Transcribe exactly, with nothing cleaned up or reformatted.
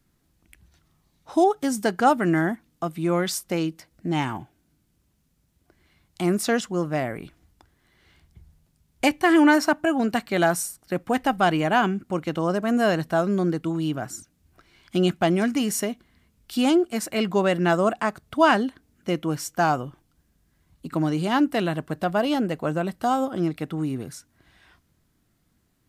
Who is the governor of your state now? Answers will vary. Esta es una de esas preguntas que las respuestas variarán porque todo depende del estado en donde tú vivas. En español dice, ¿quién es el gobernador actual de tu estado? Y como dije antes, las respuestas varían de acuerdo al estado en el que tú vives.